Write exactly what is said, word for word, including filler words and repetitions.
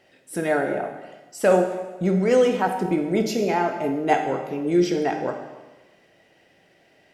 scenario. So you really have to be reaching out and networking. Use your network.